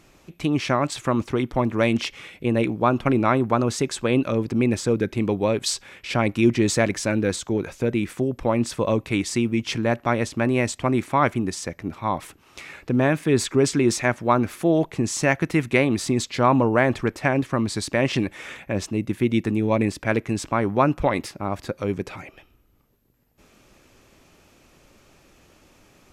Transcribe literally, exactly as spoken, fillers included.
eighteen shots from three-point range in a one twenty-nine one oh six win over the Minnesota Timberwolves. Shai Gilgeous-Alexander scored thirty-four points for O K C, which led by as many as twenty-five in the second half. The Memphis Grizzlies have won four consecutive games since Ja Morant returned from suspension as they defeated the New Orleans Pelicans by one point after overtime.